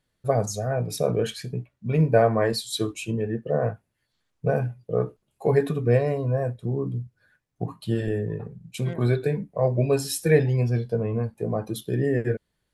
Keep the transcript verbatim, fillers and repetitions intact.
vazada, sabe? Eu acho que você tem que blindar mais o seu time ali para, né, para correr tudo bem, né, tudo. Porque o time do Hum. Cruzeiro tem algumas estrelinhas ali também, né? Tem o Matheus Pereira,